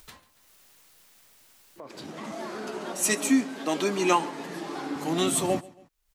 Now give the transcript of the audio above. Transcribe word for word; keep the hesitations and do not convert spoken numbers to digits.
Sais-tu, dans deux mille ans, qu'on ne saurons